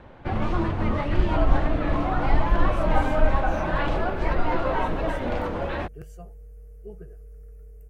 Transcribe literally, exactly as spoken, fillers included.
deux cents Aubenas.